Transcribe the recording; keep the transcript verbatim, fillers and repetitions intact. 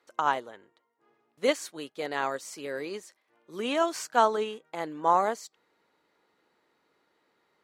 Island. This week in our series, Leo Scully and Morris